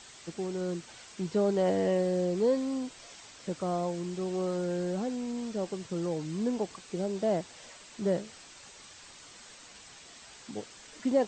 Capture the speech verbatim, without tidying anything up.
그리고는 이전에는 제가 운동을 한 적은 별로 없는 것 같긴 한데, 네. 뭐, 그냥